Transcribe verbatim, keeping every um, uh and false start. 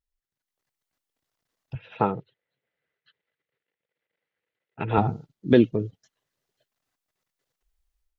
हाँ, हाँ, बिल्कुल।